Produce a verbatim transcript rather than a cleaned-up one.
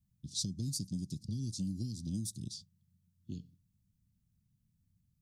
So basically the technology was the use case. Yeah.